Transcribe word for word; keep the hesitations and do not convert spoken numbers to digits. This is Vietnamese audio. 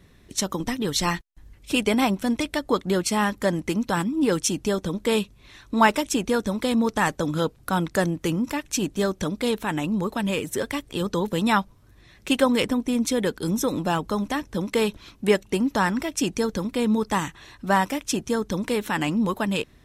cho công tác điều tra. Khi tiến hành phân tích các cuộc điều tra cần tính toán nhiều chỉ tiêu thống kê. Ngoài các chỉ tiêu thống kê mô tả tổng hợp, còn cần tính các chỉ tiêu thống kê phản ánh mối quan hệ giữa các yếu tố với nhau. Khi công nghệ thông tin chưa được ứng dụng vào công tác thống kê, việc tính toán các chỉ tiêu thống kê mô tả và các chỉ tiêu thống kê phản ánh mối quan hệ